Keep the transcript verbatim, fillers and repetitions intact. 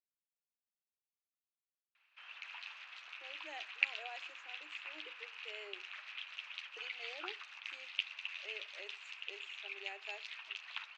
Pois é, não, eu acho isso um absurdo, porque primeiro que esses familiares acham